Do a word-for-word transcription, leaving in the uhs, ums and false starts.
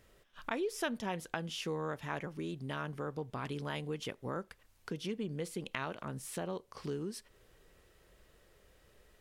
Are you sometimes unsure of how to read nonverbal body language at work? Could you be missing out on subtle clues?